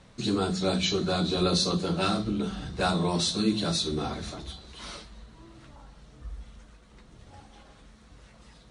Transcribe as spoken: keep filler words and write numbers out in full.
که مطرح شد در جلسات قبل در راستای کسب معرفت بود.